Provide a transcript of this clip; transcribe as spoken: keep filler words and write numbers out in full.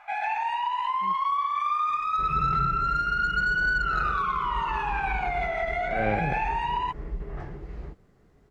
آه